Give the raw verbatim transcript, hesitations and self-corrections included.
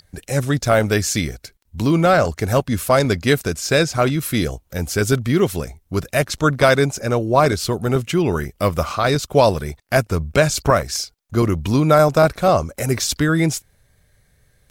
every time they see it. Blue Nile can help you find the gift that says how you feel and says it beautifully, with expert guidance and a wide assortment of jewelry of the highest quality at the best price. Go to Blue Nile dot com and experience